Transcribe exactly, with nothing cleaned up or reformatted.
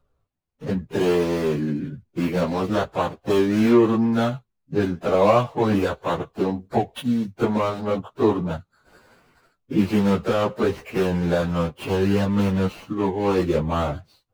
entre, el, digamos, la parte diurna del trabajo y la parte un poquito más nocturna. Y si notaba pues que en la noche había menos flujo de llamadas.